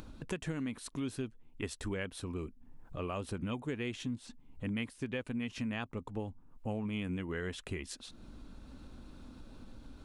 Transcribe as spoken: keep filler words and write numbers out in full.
The term exclusive is too absolute, allows of no gradations, and makes the definition applicable only in the rarest cases.